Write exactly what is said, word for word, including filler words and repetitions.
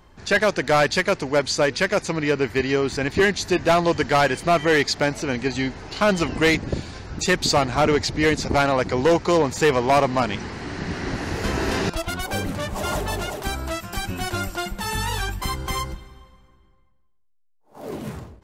Check out the guide, check out the website, check out some of the other videos, and if you're interested, download the guide. It's not very expensive and it gives you tons of great tips on how to experience Havana like a local and save a lot of money.